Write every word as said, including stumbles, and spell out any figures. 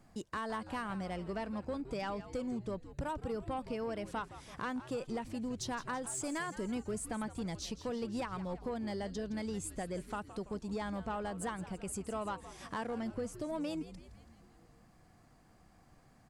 Alla Camera il governo Conte ha ottenuto proprio poche ore fa anche la fiducia al Senato e noi questa mattina ci colleghiamo con la giornalista del Fatto Quotidiano Paola Zanca che si trova a Roma in questo momento.